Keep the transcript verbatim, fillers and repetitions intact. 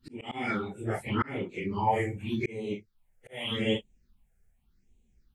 multinacional que no implique eh,